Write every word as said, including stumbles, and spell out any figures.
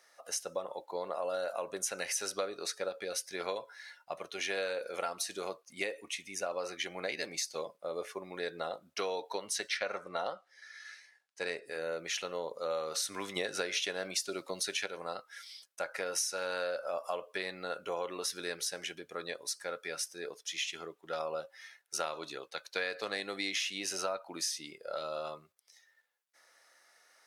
Esteban Ocon, ale Albin se nechce zbavit Oscara Piastriho a protože v rámci dohod je určitý závazek, že mu nejde místo ve Formuli jedna do konce června, tedy myšleno smluvně zajištěné místo do konce června, tak se Alpin dohodl s Williamsem, že by pro ně Oscar Piastri od příštího roku dále závodil. Tak to je to nejnovější ze zákulisí.